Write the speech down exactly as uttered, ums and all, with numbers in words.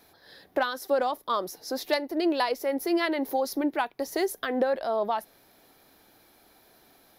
transfer of arms. So strengthening licensing and enforcement practices under uh,